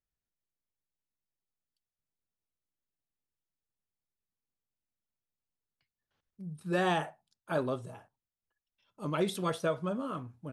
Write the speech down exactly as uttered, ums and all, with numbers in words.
That I love that. Um, I used to watch that with my mom when